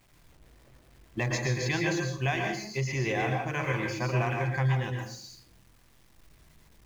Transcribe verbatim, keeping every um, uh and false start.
La extensión de sus playas es ideal para realizar largas caminatas.